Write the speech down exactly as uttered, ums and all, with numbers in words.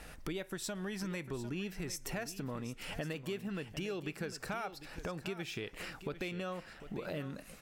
But yet for some reason they believe his testimony and they give him a deal because cops don't give a shit. What they know, and